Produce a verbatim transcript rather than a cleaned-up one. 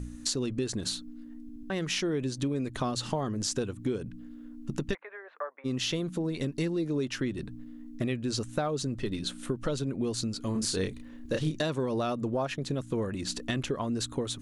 Silly business. I am sure it is doing the cause harm instead of good, but the picketers are being shamefully and illegally treated, and it is a thousand pities for President Wilson's own sake that he ever allowed the Washington authorities to enter on this course of